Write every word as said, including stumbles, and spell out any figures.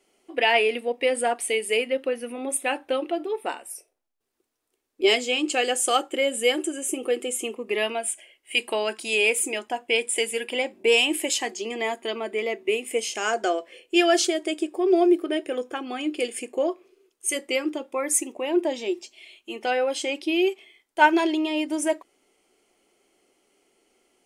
dobrar ele, vou pesar para vocês verem e depois eu vou mostrar a tampa do vaso. Minha gente, olha só, trezentos e cinquenta e cinco gramas ficou aqui esse meu tapete. Vocês viram que ele é bem fechadinho, né? A trama dele é bem fechada, ó. E eu achei até que econômico, né? Pelo tamanho que ele ficou, setenta por cinquenta, gente. Então, eu achei que tá na linha aí dos econômicos.